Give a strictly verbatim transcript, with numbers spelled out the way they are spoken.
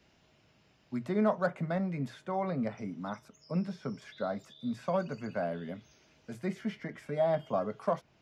We do not recommend installing a heat mat under substrate inside the vivarium, as this restricts the airflow across